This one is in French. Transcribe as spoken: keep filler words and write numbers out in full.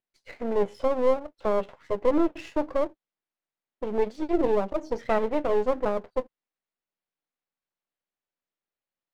film mais sans moi, enfin, je trouve ça tellement choquant. Je me dis, mais en fait, ce serait arrivé par exemple à un pro.